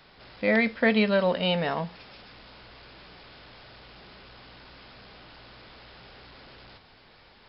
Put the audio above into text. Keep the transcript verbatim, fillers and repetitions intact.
Very pretty little Amel.